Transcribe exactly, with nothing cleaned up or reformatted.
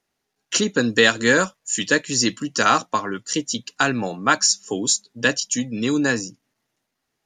Kippenberger fut accusé plus tard par le critique allemand Max Faust d'attitude néo-nazie.